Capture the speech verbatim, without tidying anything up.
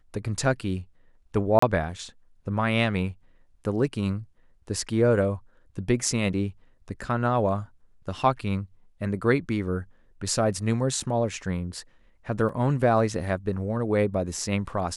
the Kentucky, the Wabash, the Miami, the Licking, the Scioto, the Big Sandy, the Kanawha, the Hocking, and the Great Beaver, besides numerous smaller streams, have their own valleys that have been worn away by the same process.